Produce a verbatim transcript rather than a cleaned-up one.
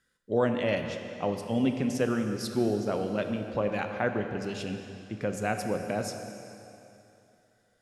or an edge. I was only considering the schools that will let me play that hybrid position because that's what best